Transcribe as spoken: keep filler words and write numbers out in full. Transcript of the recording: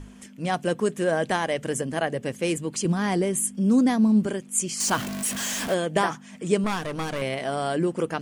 Mi-a plăcut tare prezentarea de pe Facebook și mai ales nu ne-am îmbrățișat. Da, e mare, mare lucru ca